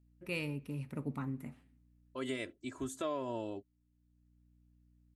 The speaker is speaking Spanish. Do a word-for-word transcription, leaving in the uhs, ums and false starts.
que, que es preocupante. Oye, y justo